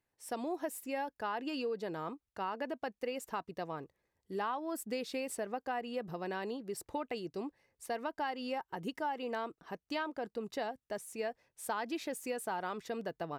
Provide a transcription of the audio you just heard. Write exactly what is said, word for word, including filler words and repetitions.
समूहस्य कार्ययोजनां कागदपत्रे स्थापितवान्, लाओस् देशे सर्वकारीय भवनानि विस्फोटयितुं, सर्वकारीय अधिकारिणां हत्यां कर्तुं च तस्य साजिशस्य सारांशं दत्तवान्।